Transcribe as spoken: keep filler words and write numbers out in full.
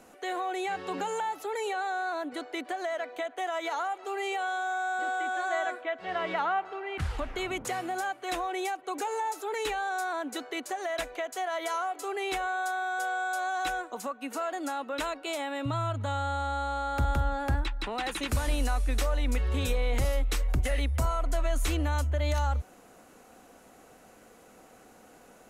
ते होनियां तू गल्लां सुनियां जुत्ती थले रखे तेरा यार दुनिया जुत्ती थले रखे तेरा यार दुनिया हो टीवी चैनलां ते होनियां तू गल्लां सुनियां जुत्ती थले रखे तेरा यार दुनिया ओ फोकी फड़ ना बना के एवें मारदा हो ऐसी बनी ना कोई गोली मिठी ए जेड़ी पार देवे सीना तेरे यार